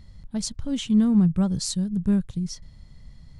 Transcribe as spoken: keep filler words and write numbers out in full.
I suppose you know my brothers, sir, the Berkeleys.